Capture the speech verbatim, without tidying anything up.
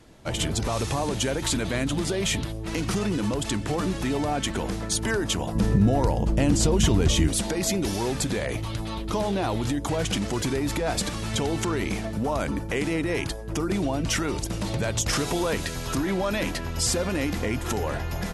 Questions about apologetics and evangelization, including the most important theological, spiritual, moral, and social issues facing the world today. Call now with your question for today's guest. Toll free, one eight eight eight, three one, TRUTH. That's eight eight eight, three one eight, seven eight eight four.